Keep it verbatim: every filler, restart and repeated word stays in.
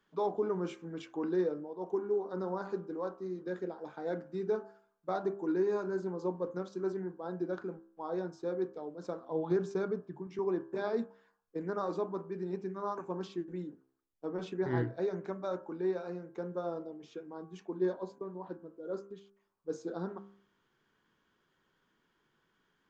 الموضوع كله مش مش كلية، الموضوع كله أنا واحد دلوقتي داخل على حياة جديدة بعد الكلية، لازم أظبط نفسي، لازم يبقى عندي دخل معين ثابت أو مثلا أو غير ثابت يكون شغلي بتاعي، إن أنا أظبط بيه دنيتي، إن أنا أعرف أمشي بيه أمشي بيه حاجة، أيا كان بقى الكلية، أيا كان بقى أنا مش ما عنديش كلية أصلا، واحد ما درستش، بس أهم